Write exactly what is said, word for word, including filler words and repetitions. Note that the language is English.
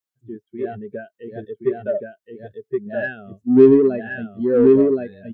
Your tweet yeah. and it got it, yeah. it, it picked up. It, yeah. it picked yeah. up. It's really like now. a year really like a